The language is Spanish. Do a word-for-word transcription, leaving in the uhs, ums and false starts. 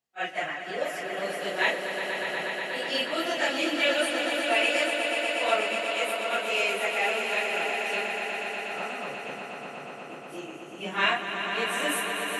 Alternativas, si no estoy mal. Y, y justo también yo los conocí a ellas por, es porque sacaron una grabación. Ah, ok. Y, y, ajá, entonces